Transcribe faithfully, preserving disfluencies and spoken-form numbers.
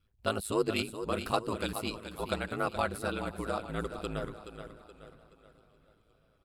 తన సోదరి బర్ఖాతో కలిసి ఒక నటనా పాఠశాలను కూడా నడుపుతున్నారు.